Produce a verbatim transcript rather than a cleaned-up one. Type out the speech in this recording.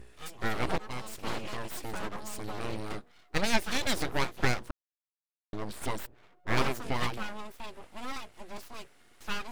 Uh, I think that's very healthy for Barcelona. I mean, as hard as it went for it, it was just, I was feeling, you know, like, just like,